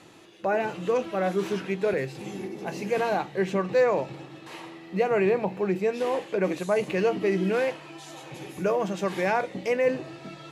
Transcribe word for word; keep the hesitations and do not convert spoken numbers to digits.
para dos para sus suscriptores. Así que nada, el sorteo ya lo iremos publicando, pero que sepáis que dos P diecinueve lo vamos a sortear en el